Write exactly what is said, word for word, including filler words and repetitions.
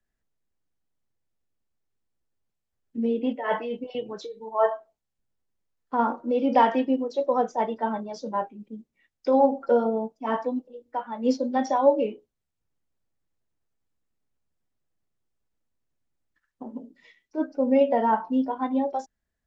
मेरी दादी भी मुझे बहुत हाँ, मेरी दादी भी मुझे बहुत सारी कहानियां सुनाती थी। तो अ, क्या तुम एक कहानी सुनना चाहोगे? तो तुम्हें डरावनी कहानियां पसंद